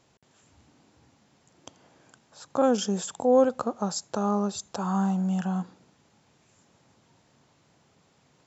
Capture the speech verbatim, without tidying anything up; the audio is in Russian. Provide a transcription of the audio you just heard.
скажи сколько осталось таймера